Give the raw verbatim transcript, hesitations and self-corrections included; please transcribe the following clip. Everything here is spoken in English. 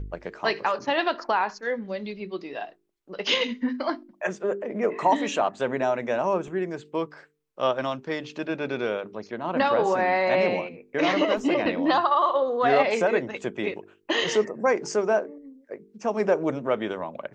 like accomplishment. Like outside of a classroom, when do people do that? Like, As, uh, you know, coffee shops every now and again. Oh, I was reading this book, uh, and on page da da da da da. Like, you're not no impressing way. anyone. You're not impressing anyone. No way. You're upsetting to people. So right. So that tell me that wouldn't rub you the wrong way.